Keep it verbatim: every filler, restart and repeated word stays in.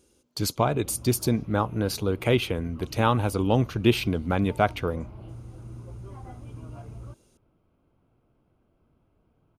Despite its distant mountainous location, the town has a long tradition of manufacturing.